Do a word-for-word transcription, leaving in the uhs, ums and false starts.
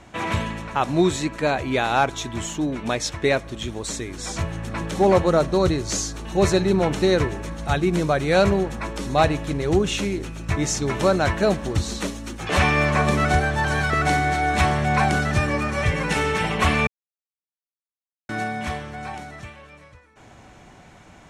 A música e a arte do Sul mais perto de vocês. Colaboradores: Roseli Monteiro, Aline Mariano, Mari Kineuchi e Silvana Campos.